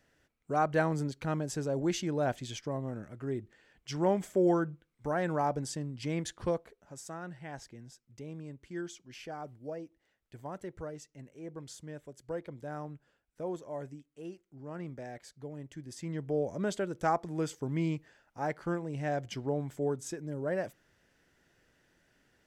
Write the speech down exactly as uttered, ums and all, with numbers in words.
Rob Downs in his comment says, I wish he left. He's a strong owner. Agreed. Jerome Ford, Brian Robinson, James Cook, Hassan Haskins, Damian Pierce, Rashad White, Devontae Price, and Abram Smith. Let's break them down. Those are the eight running backs going to the Senior Bowl. I'm going to start at the top of the list for me. I currently have Jerome Ford sitting there right at